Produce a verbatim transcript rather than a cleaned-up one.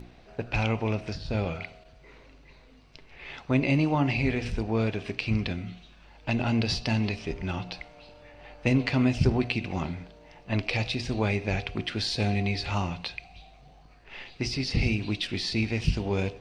The parable of the sower. When anyone heareth the word of the kingdom, and understandeth it not, then cometh the wicked one, and catcheth away that which was sown in his heart. This is he which receiveth the word